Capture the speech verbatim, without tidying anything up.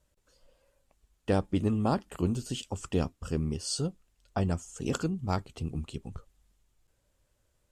Der Binnenmarkt gründet sich auf der Prämisse einer fairen Marketingumgebung.